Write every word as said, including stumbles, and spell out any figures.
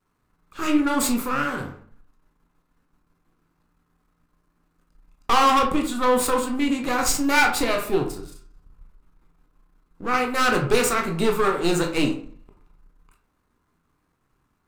How you know she fine? All her pictures on social media got Snapchat filters. Right now, the best I could give her is an eight.